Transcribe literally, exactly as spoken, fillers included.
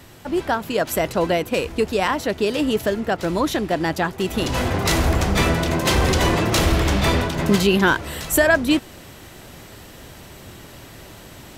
अभी काफी अपसेट हो गए थे क्योंकि ऐश अकेले ही फिल्म का प्रमोशन करना चाहती थी। जी हाँ, सरबजीत